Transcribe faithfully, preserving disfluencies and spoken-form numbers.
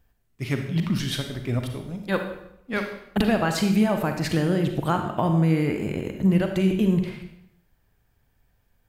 det kan lige pludselig så kan det genopstå, ikke? Jo. Jo. Og der vil jeg bare sige, at vi har jo faktisk lavet et program om øh, netop det, en